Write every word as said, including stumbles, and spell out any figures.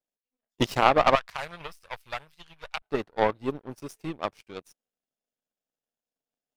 Ich habe aber keine Lust auf langwierige Update-Orgien und Systemabstürze.